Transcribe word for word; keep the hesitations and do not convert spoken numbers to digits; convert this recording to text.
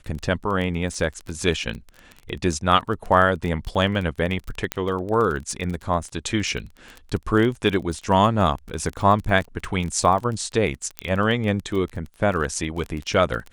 contemporaneous exposition. It does not require the employment of any particular words in the Constitution to prove that it was drawn up as a compact between sovereign states entering into a confederacy with each other.